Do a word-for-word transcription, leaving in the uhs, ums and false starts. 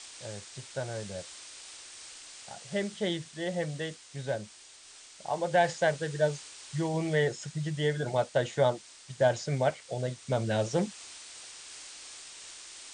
Evet, cidden öyle. Ya, hem keyifli hem de güzel. Ama derslerde biraz yoğun ve sıkıcı diyebilirim. Hatta şu an bir dersim var. Ona gitmem lazım.